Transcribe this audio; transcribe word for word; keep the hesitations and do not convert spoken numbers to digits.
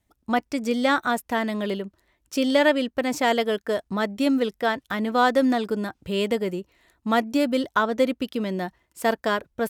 മറ്റ് ജില്ലാ ആസ്ഥാനങ്ങളിലും ചില്ലറ വിൽപ്പനശാലകൾക്ക് മദ്യം വിൽക്കാൻ അനുവാദം നൽകുന്ന ഭേദഗതി മദ്യ ബിൽ അവതരിപ്പിക്കുമെന്ന് സർക്കാർ പ്രസിദ്ധീകരിച്ചു